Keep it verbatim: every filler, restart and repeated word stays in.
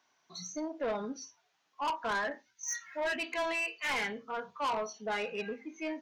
Symptoms occur sporadically and are caused by a deficient